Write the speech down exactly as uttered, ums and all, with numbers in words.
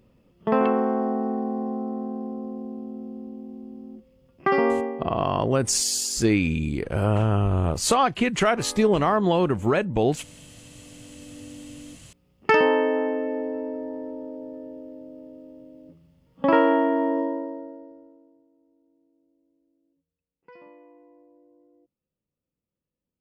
Uh, let's see. Uh, saw a kid try to steal an armload of Red Bulls.